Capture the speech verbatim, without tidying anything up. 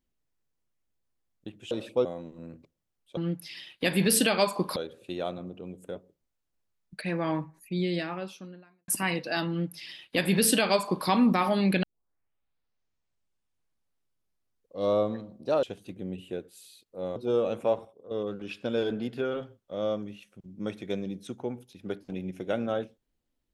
Ich, ich wollte, ähm, ja, wie bist du darauf gekommen? Seit vier Jahren damit ungefähr. Okay, wow, vier Jahre ist schon eine lange Zeit. Ähm, ja, wie bist du darauf gekommen? Warum genau? Ähm, ja, ich beschäftige mich jetzt äh, also einfach äh, die schnelle Rendite. Ähm, ich möchte gerne in die Zukunft, ich möchte nicht in die Vergangenheit.